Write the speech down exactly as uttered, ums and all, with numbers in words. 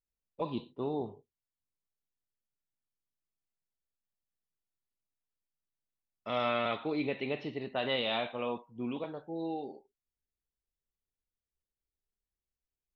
Oh gitu. Eh, aku ingat-ingat sih ceritanya ya. Kalau dulu kan aku